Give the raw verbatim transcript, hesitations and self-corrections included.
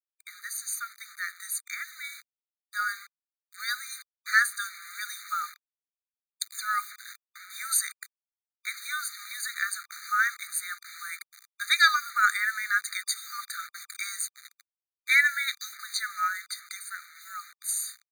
And this is something that this anime done really has done really well through music. It used music as a prime example. Like, the thing I love about anime, not to get too off topic, is anime opens your mind to different worlds.